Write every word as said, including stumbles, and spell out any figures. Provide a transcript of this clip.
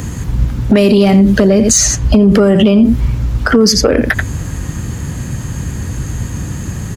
Mariannenplatz in Berlin-Kreuzberg.